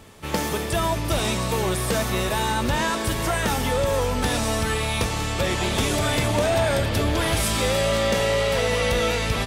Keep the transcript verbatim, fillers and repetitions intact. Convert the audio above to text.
But don't think for a second I'm out to drown your memory. Baby, you ain't worth the whiskey.